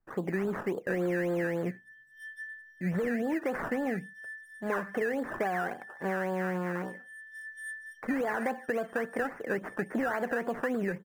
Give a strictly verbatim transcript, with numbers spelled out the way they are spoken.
sobre isso. É, vem muito assim uma crença é, criada pela tua, tipo, criada pela tua família.